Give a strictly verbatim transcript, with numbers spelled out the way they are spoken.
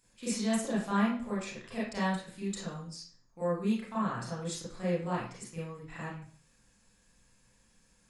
She suggested a fine portrait kept down to a few tones, or a weak font on which the play of light is the only pattern.